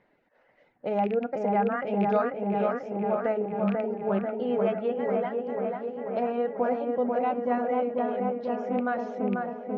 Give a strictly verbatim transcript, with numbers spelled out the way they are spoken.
Eh, hay uno que se llama Enjoy, que es un hotel muy bueno, y de allí en adelante eh, puedes encontrar ya de, de muchísimas